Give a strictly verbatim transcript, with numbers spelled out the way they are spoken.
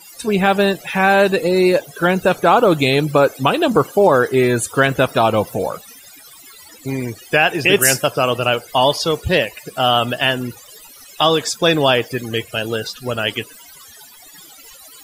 we haven't had a Grand Theft Auto game, but my number four is Grand Theft Auto four. Mm, that is the it's, Grand Theft Auto that I would also pick, um, and I'll explain why it didn't make my list when I get